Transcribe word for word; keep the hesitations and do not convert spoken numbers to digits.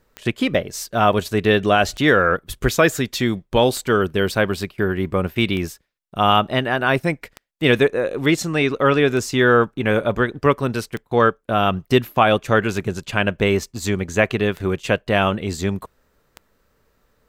to Keybase, uh, which they did last year, precisely to bolster their cybersecurity bona fides. Um, and and I think you know there, uh, recently, earlier this year, you know, a Br- Brooklyn District Court um, did file charges against a China-based Zoom executive who had shut down a Zoom